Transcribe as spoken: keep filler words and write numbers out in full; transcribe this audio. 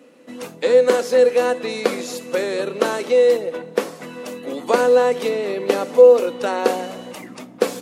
Ένας εργάτης περνάγε, κουβάλαγε μια πόρτα